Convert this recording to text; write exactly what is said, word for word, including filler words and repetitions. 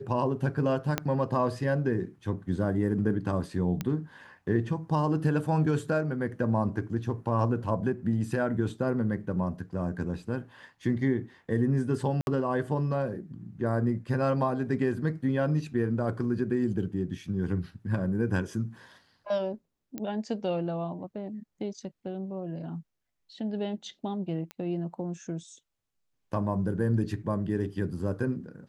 pahalı takılar takmama tavsiyen de çok güzel yerinde bir tavsiye oldu. E, çok pahalı telefon göstermemek de mantıklı. Çok pahalı tablet bilgisayar göstermemek de mantıklı arkadaşlar. Çünkü elinizde son model iPhone'la yani kenar mahallede gezmek dünyanın hiçbir yerinde akıllıca değildir diye düşünüyorum. Yani ne dersin? Evet. Bence de öyle valla. Benim diyeceklerim böyle ya. Şimdi benim çıkmam gerekiyor. Yine konuşuruz. Tamamdır. Benim de çıkmam gerekiyordu zaten.